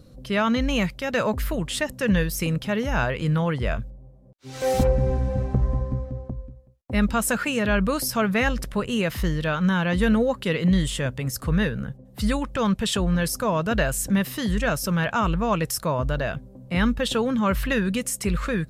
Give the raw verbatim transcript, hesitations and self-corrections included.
Kiani nekade och fortsätter nu sin karriär i Norge. En passagerarbuss har vält på E fyra nära Jönåker i Nyköpings kommun. fjorton personer skadades med fyra som är allvarligt skadade. En person har flugits till sjukhus